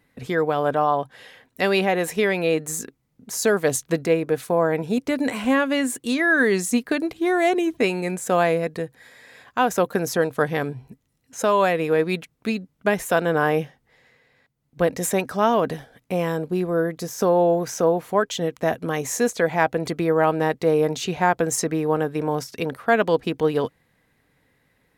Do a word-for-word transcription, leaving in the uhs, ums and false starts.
hear well at all. And we had his hearing aids serviced the day before, and he didn't have his ears. He couldn't hear anything. And so I had to, I was so concerned for him. So anyway, we, we, my son and I went to Saint Cloud, and we were just so, so fortunate that my sister happened to be around that day, and she happens to be one of the most incredible people you'll